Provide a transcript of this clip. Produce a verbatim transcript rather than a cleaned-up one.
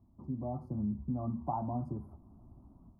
few bucks, and you know, in five months, if